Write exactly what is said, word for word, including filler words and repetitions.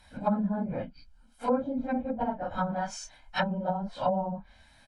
one hundred. Fortune turned her back upon us, and we lost all.